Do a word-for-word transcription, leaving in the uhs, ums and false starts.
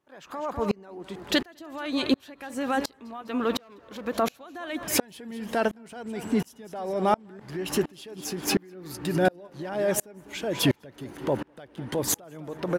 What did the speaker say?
Szkoła powinna uczyć, czytać o wojnie i przekazywać młodym ludziom, żeby to szło dalej. W sensie militarnym żadnych nic nie dało nam. dwieście tysięcy cywilów zginęło. Ja jestem przeciw takich, po, takim powstaniom, bo to